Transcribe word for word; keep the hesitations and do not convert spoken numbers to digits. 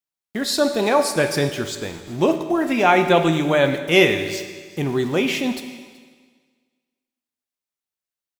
Here's something else that's interesting. Look where the I W M is in relation to